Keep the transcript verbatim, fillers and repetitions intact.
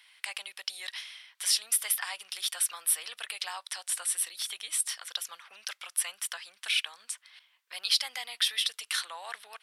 gegenüber dir. Das Schlimmste ist eigentlich, dass man selber geglaubt hat, dass es richtig ist, also dass man hundert Prozent dahinter stand. Wann ist denn diesen Geschwistern klar geworden,